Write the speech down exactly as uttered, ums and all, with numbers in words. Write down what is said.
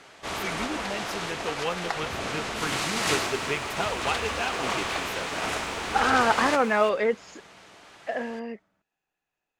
So you had mentioned that the one that was the for you was the big toe. Why did that one get you so bad? Uh, I don't know, it's, uh